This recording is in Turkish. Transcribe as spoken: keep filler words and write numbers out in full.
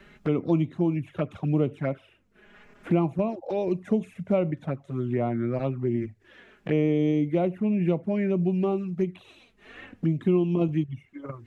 böyle on iki on üç kat hamur açar falan falan. O çok süper bir tatlıdır yani raspberry. Ee, gerçi onu Japonya'da bulman pek mümkün olmaz diye düşünüyorum.